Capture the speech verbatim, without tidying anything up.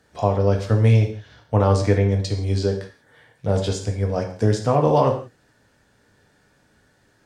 Potter. Like for me, when I was getting into music, and I was just thinking like, there's not a lot of